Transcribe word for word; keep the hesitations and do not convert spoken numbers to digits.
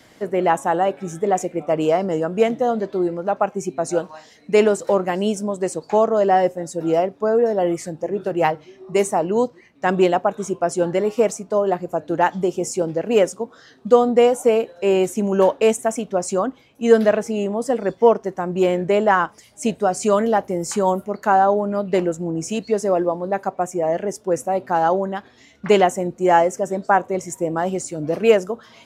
Desde la sala de crisis de la Secretaría de Medio Ambiente, donde tuvimos la participación de los organismos de socorro, de la Defensoría del Pueblo, de la Dirección Territorial de Salud, también la participación del Ejército, la Jefatura de Gestión de Riesgo, donde se eh, simuló esta situación y donde recibimos el reporte también de la situación, la atención por cada uno de los municipios, evaluamos la capacidad de respuesta de cada una de las entidades que hacen parte del sistema de gestión de riesgo.